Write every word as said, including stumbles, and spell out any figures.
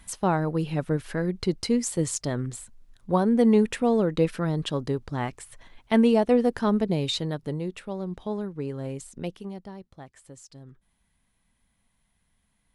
Thus far, we have referred to two systems, one the neutral or differential duplex, and the other the combination of the neutral and polar relays, making a diplex system.